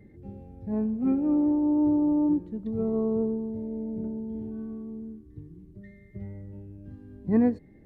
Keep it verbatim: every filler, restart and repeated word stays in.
and room to grow in his